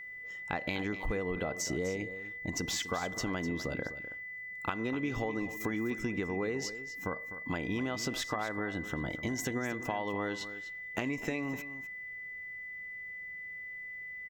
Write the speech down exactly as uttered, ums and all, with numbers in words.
at andrew coelho dot c a and subscribe to my newsletter. I'm going to be holding free weekly giveaways for my email subscribers and for my Instagram followers. Anything